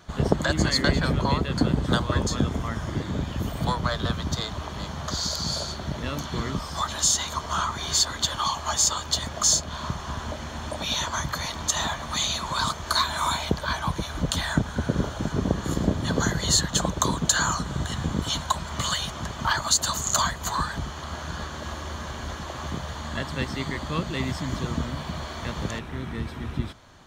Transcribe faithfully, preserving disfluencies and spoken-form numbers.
That's a special code, number two, for my Levitate mix. Yeah, of course. For the sake of my research and all my subjects, we immigrated, we will graduate, I don't even care. And my research will go down and incomplete. I will still fight for it. That's my secret code, ladies and gentlemen. Got the right road, guys.